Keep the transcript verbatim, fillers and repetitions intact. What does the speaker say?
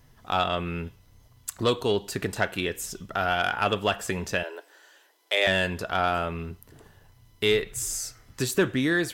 um, local to Kentucky. It's uh, out of Lexington, and um, it's just their beer is